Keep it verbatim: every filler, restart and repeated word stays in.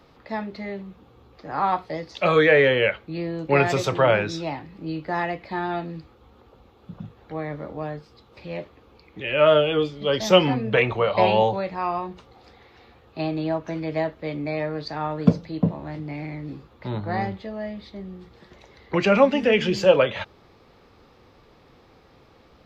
come to the office. Oh, yeah, yeah, yeah. You when it's a surprise. Come, yeah, you gotta come wherever it was, Pitt. Yeah, it was like some, some banquet hall. Banquet hall. And he opened it up, and there was all these people in there, and congratulations. Mm-hmm. Which I don't think they actually said, like...